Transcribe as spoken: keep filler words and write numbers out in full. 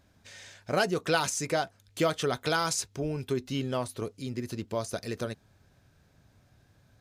Radio Classica chiocciola class punto it il nostro indirizzo di posta elettronica.